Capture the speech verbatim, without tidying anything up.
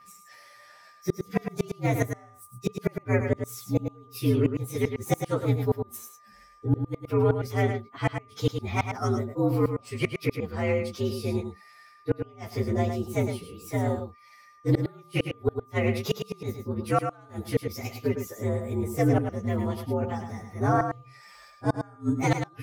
So parenting has a different purpose, maybe to reconsider sexual influence. The movement promotes higher education had on the overall trajectory of higher education during after the nineteenth century. So the Ministry of Women's Higher Education will be drawn on. I'm sure there's experts uh, in the seminar that know much more about that than I. Um, and I'm